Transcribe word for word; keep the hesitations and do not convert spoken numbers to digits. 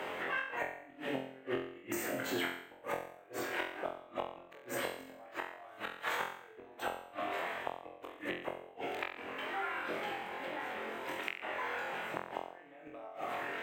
which is